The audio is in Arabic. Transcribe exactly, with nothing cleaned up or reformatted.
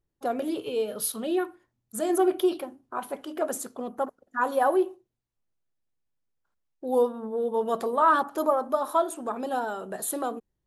تعملي إيه الصينيه زي نظام الكيكه، عارفه الكيكه بس تكون الطبقه عاليه قوي. و- وبطلعها بتبرد بقى خالص، وبعملها بقسمها